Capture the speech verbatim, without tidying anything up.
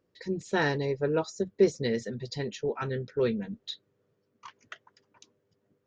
concern over loss of business and potential unemployment.